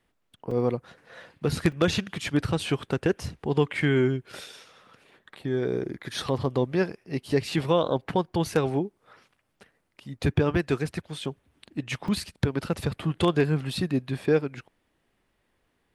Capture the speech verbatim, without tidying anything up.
Ouais, voilà. Bah, ce serait une machine que tu mettras sur ta tête pendant que, que, que tu seras en train de dormir et qui activera un point de ton cerveau qui te permet de rester conscient. Et du coup, ce qui te permettra de faire tout le temps des rêves lucides et de faire du coup.